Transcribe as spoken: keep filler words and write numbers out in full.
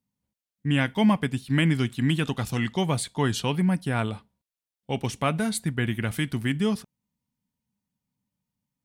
Μια ακόμα πετυχημένη δοκιμή για το καθολικό βασικό εισόδημα και άλλα. Όπως πάντα, στην περιγραφή του βίντεο